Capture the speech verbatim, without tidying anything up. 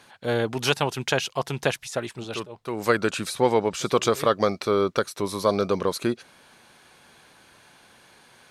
budżetem, o tym, też, o tym też pisaliśmy zresztą. Tu, tu wejdę ci w słowo, bo przytoczę fragment tekstu Zuzanny Dąbrowskiej.